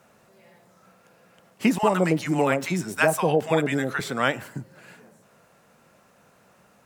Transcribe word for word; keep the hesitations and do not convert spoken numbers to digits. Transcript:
He's wanting to make you more like Jesus. That's the whole point of being a Christian, right?